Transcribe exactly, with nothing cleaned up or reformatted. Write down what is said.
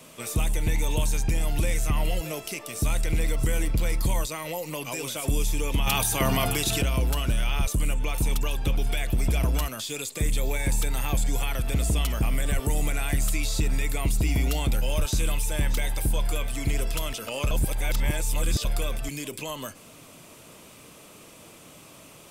It's like a nigga lost his damn legs, I don't want no kicking. It's like a nigga barely play cards, I don't want no dealings. I wish I would shoot up my ops, sorry my bitch get out running. I spin a block till bro double back, we got a runner. Shoulda stayed your ass in the house, you hotter than the summer. I'm in that room and I ain't see shit, nigga, I'm Stevie Wonder. All the shit I'm saying, back the fuck up, you need a plunger. All the fuck that man, slow this fuck up, you need a plumber.